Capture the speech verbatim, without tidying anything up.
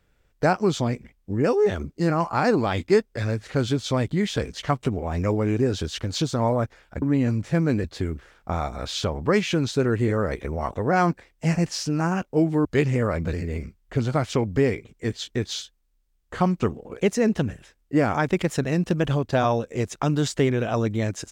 that was like, really? And, you know, I like it. And it's because it's like you say, it's comfortable. I know what it is. It's consistent. All I, I re-intended to uh, celebrations that are here. I can walk around, and it's not over bit hair I'm eating because it's not so big. It's, it's comfortable. It's intimate. Yeah. I think it's an intimate hotel. It's understated elegance.